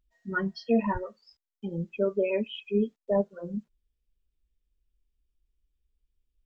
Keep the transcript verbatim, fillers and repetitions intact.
Munster House and Kildare Street, Dublin.